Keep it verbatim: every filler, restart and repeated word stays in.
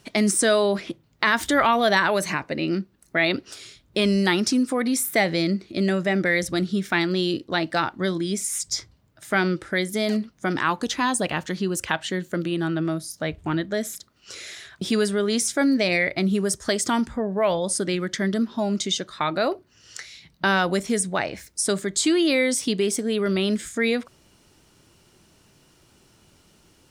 And so after all of that was happening, right, in nineteen forty-seven, in November, is when he finally like got released from prison, from Alcatraz, like after he was captured from being on the most like wanted list. He was released from there and he was placed on parole. So they returned him home to Chicago uh, with his wife. So for two years, he basically remained free of